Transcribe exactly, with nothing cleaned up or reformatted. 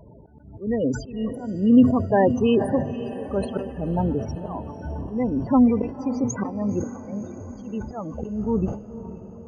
오늘 신선 미니커까지 속 것으로 변망됐으며 이는 천구백칠십사 년 기록된 십이 점 공구 리터